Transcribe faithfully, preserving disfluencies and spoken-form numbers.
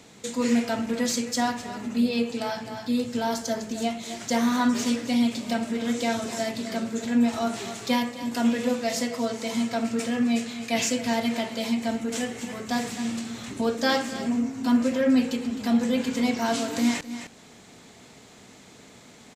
School में computer शिक्षा भी एक क्लास की क्लास चलती है, जहां हम सीखते हैं कि कंप्यूटर क्या होता है, कि कंप्यूटर में और क्या कंप्यूटर कैसे खोलते हैं, कंप्यूटर में कैसे कार्य करते हैं, कंप्यूटर होता होता कंप्यूटर में कंप्यूटर कितने भाग होते हैं।